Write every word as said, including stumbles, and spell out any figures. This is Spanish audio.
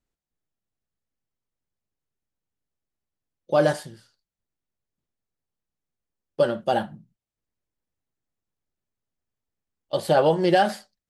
¿Cuál haces? Bueno, para. O sea, vos mirás.